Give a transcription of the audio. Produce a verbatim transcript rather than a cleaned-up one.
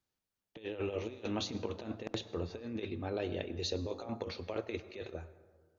Pero los ríos más importantes proceden del Himalaya y desembocan por su parte izquierda.